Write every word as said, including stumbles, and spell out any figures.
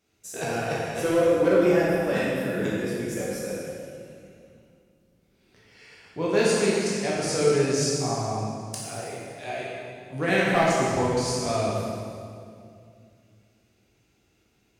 Uh, so, what do we have planned for this week's episode? Well, this week's episode is, um, I, I ran across the books of